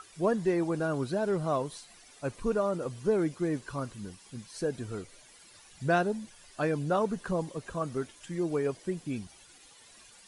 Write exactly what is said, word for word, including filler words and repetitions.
One day when I was at her house, I put on a very grave countenance and said to her, "Madam, I am now become a convert to your way of thinking.